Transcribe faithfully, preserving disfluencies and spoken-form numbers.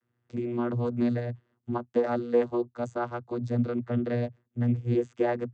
Clean ಮಾಡಿ ಹೋದ್ಮೇಲೆ ಮತ್ತೆ ಅಲ್ಲೇ ಹೋಗಿ ಕಸ ಹಾಕೋ ಜನರನ್ನ ಕಂಡ್ರೆ ನಂಗೆ ಹೇಸಿಗೆ ಆಗುತ್ತೆ.